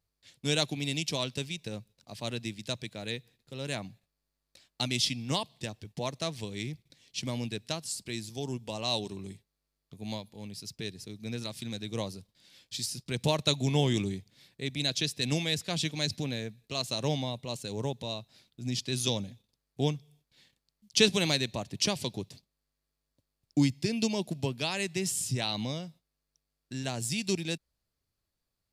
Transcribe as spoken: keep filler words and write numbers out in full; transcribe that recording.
Nu era cu mine nicio altă vită, afară de vita pe care călăream. Am ieșit noaptea pe poarta văii și m-am îndreptat spre izvorul Balaurului. Acum unii se sperie, să gândesc la filme de groază. Și spre poarta Gunoiului. Ei bine, aceste nume sunt ca și cum mai spune Plasa Roma, Plasa Europa, sunt niște zone. Bun? Ce spune mai departe? Ce a făcut? Uitându-mă cu băgare de seamă la zidurile